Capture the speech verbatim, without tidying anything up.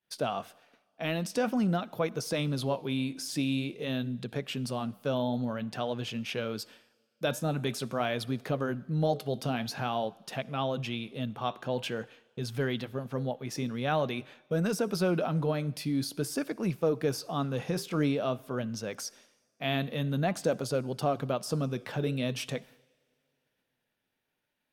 stuff. And it's definitely not quite the same as what we see in depictions on film or in television shows. That's not a big surprise. We've covered multiple times how technology in pop culture is very different from what we see in reality. But in this episode, I'm going to specifically focus on the history of forensics. And in the next episode, we'll talk about some of the cutting edge tech.